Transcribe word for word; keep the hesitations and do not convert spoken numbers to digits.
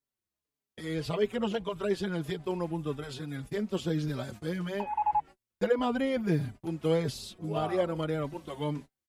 Eh, Sabéis que nos encontráis en el ciento uno punto tres, en el ciento seis de la F M, telemadrid punto es, wow. mariano mariano punto com